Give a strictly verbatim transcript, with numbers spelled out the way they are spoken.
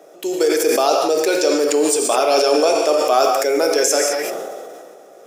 तू मेरे से बात मत कर, जब मैं जोन से बाहर आ जाऊँगा तब बात करना, जैसा कि